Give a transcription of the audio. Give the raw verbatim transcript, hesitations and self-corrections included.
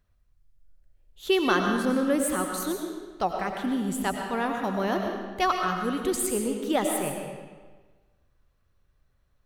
সেই মানুহজনলৈ চাওকচোন। টকাখিনি হিচাপ কৰাৰ সময়ত তেওঁ আঙুলিটো চেলেকি আছে।